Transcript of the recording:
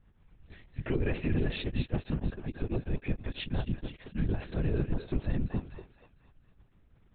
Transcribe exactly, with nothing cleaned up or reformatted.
I progressi della scienza sono servitori tra i più affascinanti nella storia del nostro tempo.